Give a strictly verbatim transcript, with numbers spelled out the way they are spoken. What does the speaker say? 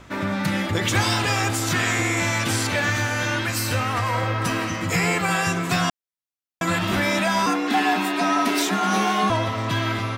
The crowded streets scare me so. Even though